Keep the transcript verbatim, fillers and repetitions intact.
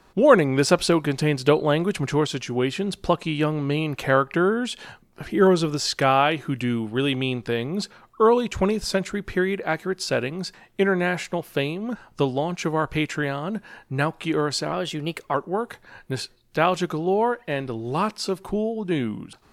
Warning, this episode contains adult language, mature situations, plucky young main characters, heroes of the sky who do really mean things, early twentieth century period accurate settings, international fame, the launch of our Patreon, Naoki Urasawa's unique artwork, nostalgia galore, and lots of cool news.